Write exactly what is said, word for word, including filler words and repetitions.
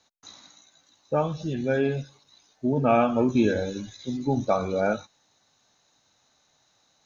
张信威，湖南某点中共党员。